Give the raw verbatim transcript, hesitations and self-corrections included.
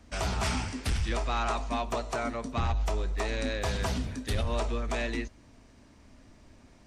De Parafá botando pra fuder. Terror dos melis.